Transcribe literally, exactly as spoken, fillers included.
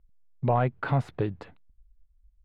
Bicuspid.